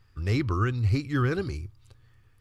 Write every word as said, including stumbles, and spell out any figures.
neighbor and hate your enemy.